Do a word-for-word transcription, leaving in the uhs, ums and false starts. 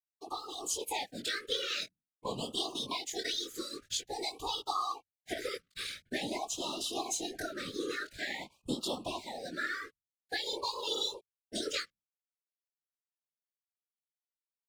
光明器材服装店，我们店里卖出的衣服是不能退的。呵呵，买药前需要先购买医疗卡，你准备好了吗？欢迎光临，领奖。